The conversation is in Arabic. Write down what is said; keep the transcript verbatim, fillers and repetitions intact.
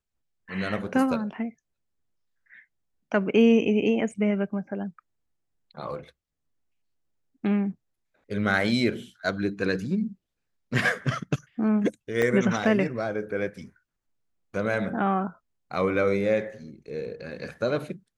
ان انا كنت طبعا استنى. الحقيقة. طب ايه ايه إيه اسبابك مثلا؟ اقول لك. امم. المعايير قبل ال ثلاثين امم. غير المعايير بتختلف. بعد ال ثلاثين تماما. اه. اولوياتي آه، آه، اختلفت.